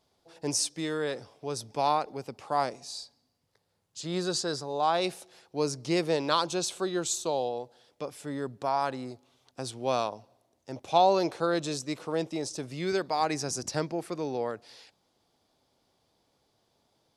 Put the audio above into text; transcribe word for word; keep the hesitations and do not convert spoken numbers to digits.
and spirit was bought with a price. Jesus' life was given not just for your soul, but for your body as well. And Paul encourages the Corinthians to view their bodies as a temple for the Lord.